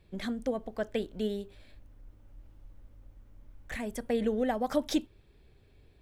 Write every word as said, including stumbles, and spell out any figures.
ทำตัวปกติดีใครจะไปรู้แล้วว่าเขาคิด